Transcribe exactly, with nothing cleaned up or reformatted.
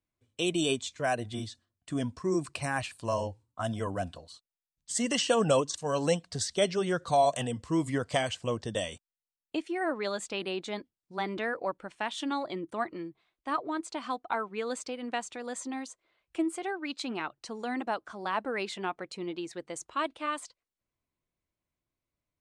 eighty-eight strategies to improve cash flow on your rentals. See the show notes for a link to schedule your call and improve your cash flow today. If you're a real estate agent, lender, or professional in Thornton that wants to help our real estate investor listeners, consider reaching out to learn about collaboration opportunities with this podcast